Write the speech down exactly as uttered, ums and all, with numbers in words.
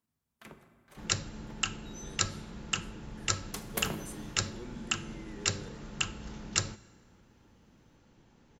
طيب يا سيدي قول لي